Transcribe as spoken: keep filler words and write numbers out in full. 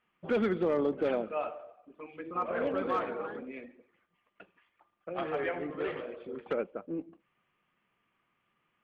Dove mi sono allontanato? Mi sono messo una presa sulle mani, non so niente. Ah, abbiamo un problema. Aspetta.